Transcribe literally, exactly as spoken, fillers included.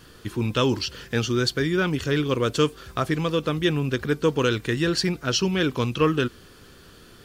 y Funtaurs. En su despedida, Mikhail Gorbachov ha firmado también un decreto por el que Yeltsin asume el control del